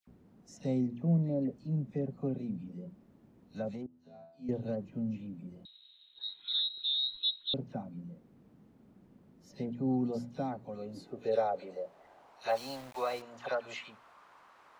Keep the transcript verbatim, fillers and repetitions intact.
Sei il tunnel impercorribile, la vetta irraggiungibile, portabile. Sei tu l'ostacolo insuperabile, la lingua intraducibile.